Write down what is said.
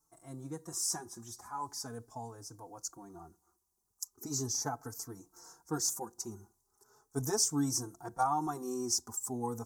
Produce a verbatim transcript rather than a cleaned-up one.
And you get this sense of just how excited Paul is about what's going on. Ephesians chapter three, verse fourteen. For this reason, I bow my knees before the